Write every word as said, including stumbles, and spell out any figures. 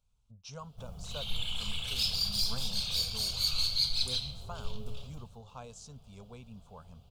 jumped up suddenly from the table and ran to the door, where he found the beautiful Hyacinthia waiting for him.